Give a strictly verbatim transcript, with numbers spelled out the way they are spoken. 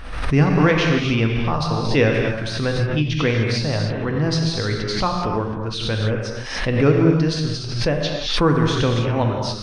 The operation would be impossible if, after cementing each grain of sand, it were necessary to stop the work of the spinnerets and go to a distance to fetch further stony elements.